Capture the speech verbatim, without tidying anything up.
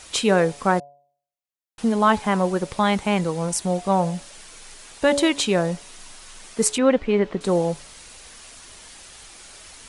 Chio cried, a light hammer with a pliant handle on a small gong. Bertuccio. The steward appeared at the door.